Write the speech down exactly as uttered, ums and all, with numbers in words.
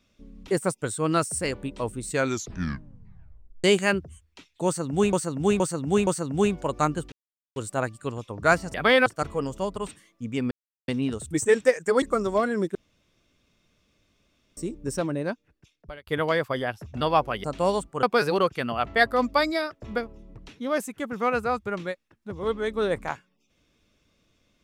estas personas oficiales dejan cosas muy, cosas muy, cosas muy, cosas muy importantes por estar aquí con nosotros. Gracias por estar con nosotros y bienvenidos. Mister, te, te voy cuando va en el micrófono. ¿Sí? De esa manera. Para que no vaya a fallar. No va a fallar. A todos. Por... No, pues seguro que no. Me acompaña. Me... Yo voy a decir que prefiero las damas, pero me, me vengo de acá.